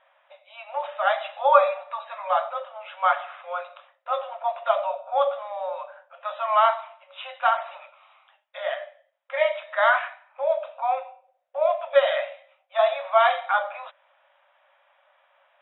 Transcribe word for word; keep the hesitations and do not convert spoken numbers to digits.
E no site, ou aí no teu celular, tanto no smartphone, tanto no computador quanto no, no teu celular, e digitar assim, é credicard ponto com ponto br. E aí vai abrir o